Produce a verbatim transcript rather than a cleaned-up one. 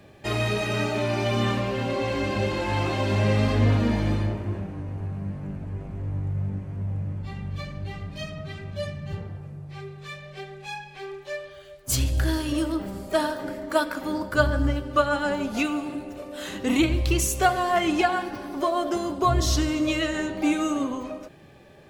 Тикают так, как вулканы поют, реки стоят, воду больше не пьют.